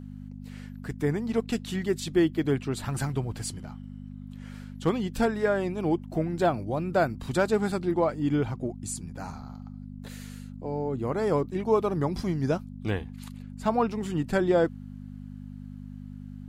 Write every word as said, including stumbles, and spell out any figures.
그때는 이렇게 길게 집에 있게 될 줄 상상도 못했습니다. 저는 이탈리아에 있는 옷 공장, 원단, 부자재 회사들과 일을 하고 있습니다. 어, 열에 여, 일곱, 여덟은 명품입니다. 네. 삼월 중순 이탈리아의